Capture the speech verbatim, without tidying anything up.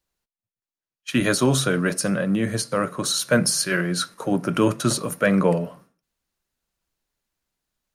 She has also written a new historical suspense series called The Daughters of Bengal.